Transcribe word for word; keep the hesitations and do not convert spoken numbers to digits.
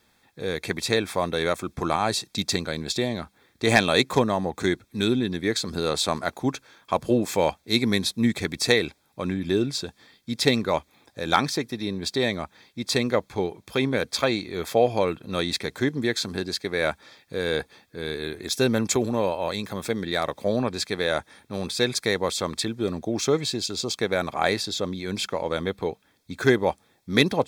øh, kapitalfonder, i hvert fald Polaris, de tænker investeringer. Det handler ikke kun om at købe nødlidende virksomheder, som akut har brug for ikke mindst ny kapital og ny ledelse. I tænker langsigtede investeringer. I tænker på primært tre øh, forhold, når I skal købe en virksomhed. Det skal være øh, øh, et sted mellem to hundrede og en komma fem milliarder kroner. Det skal være nogle selskaber, som tilbyder nogle gode services, og så skal være en rejse, som I ønsker at være med på. I køber mindre